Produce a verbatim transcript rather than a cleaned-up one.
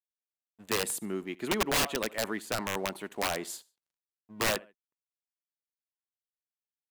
this movie, because we would watch it like every summer once or twice, but